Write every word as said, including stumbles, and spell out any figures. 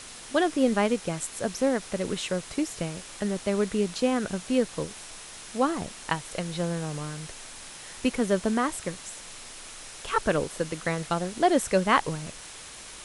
One of the invited guests observed that it was Shrove Tuesday and that there would be a jam of vehicles. "Why?" asked M. Gillenormand. "Because of the maskers." "Capital," said the grandfather. "Let us go that way."